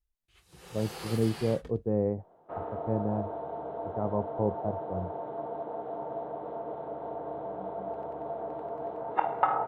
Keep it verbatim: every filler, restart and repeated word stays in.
Roedd cyfreithiau o de a chacennau a gafodd pob person.